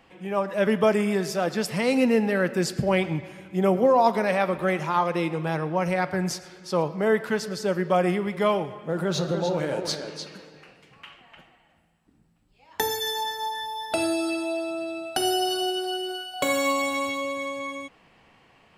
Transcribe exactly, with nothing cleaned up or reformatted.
You know, everybody is uh, just hanging in there at this point, and, you know, we're all going to have a great holiday no matter what happens. So, Merry Christmas, everybody. Here we go. Merry Christmas to Moheads.